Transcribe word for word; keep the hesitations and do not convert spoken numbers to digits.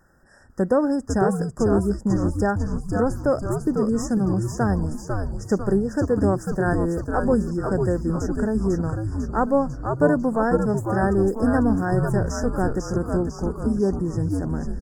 Та довгий час, коли їхнє життя просто в підвішеному стані, щоб приїхати до Австралії або їхати в іншу країну, або перебувають в Австралії і намагаються шукати притулку і є біженцями.